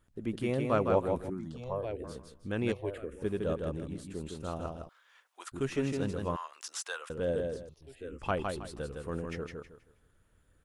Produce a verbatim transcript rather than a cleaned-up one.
They began, they began by walking through the apartments, many of which were fitted up in the Eastern style, with cushions and divans instead of beds, and pipes instead of furniture.